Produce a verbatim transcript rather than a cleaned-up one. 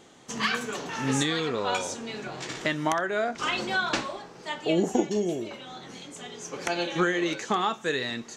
Noodle. Like a noodle. And Marta? I know that the outside is noodle and the inside is spaghetti. What kind of Pretty confident.